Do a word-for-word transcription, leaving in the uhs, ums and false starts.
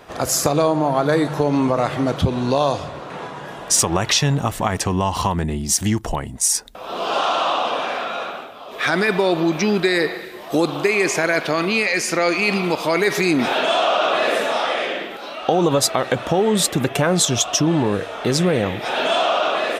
Assalamu alaikum wa rahmatullah. Selection of Ayatollah Khamenei's viewpoints. همه با وجود غده سرطانی اسرائیل مخالفیم. All of us are opposed to the cancerous tumor Israel.